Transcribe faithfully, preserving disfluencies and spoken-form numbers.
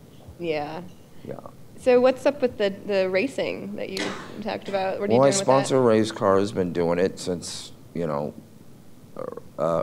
Yeah. Yeah. So what's up with the, the racing that you talked about? What are well, you doing I sponsor with that? a race car who's been doing it since, you know, uh,